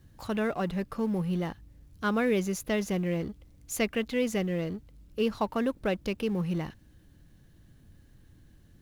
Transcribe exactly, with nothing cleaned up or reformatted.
খনৰ অধ্যক্ষও মহিলা, আমাৰ ৰেজিষ্ট্ৰাৰ জেনেৰেল, ছেক্ৰেটেৰী জেনেৰেল, এই সকলোক প্ৰত্যেকেই মহিলা।